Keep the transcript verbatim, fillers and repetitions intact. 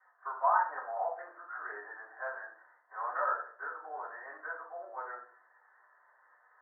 For by him all things were created in heaven and on earth, visible and invisible, whether